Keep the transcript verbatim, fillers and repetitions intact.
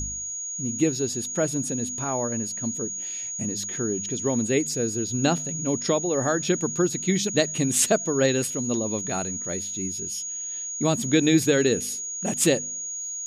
And he gives us his presence and his power and his comfort and his courage. Because Romans eight says there's nothing, no trouble or hardship or persecution that can separate us from the love of God in Christ Jesus. You want some good news? There it is. That's it.